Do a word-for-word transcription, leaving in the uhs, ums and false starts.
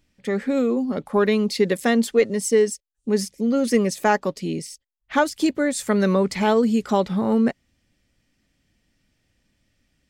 who, according to defense witnesses, was losing his faculties. Housekeepers from the motel he called home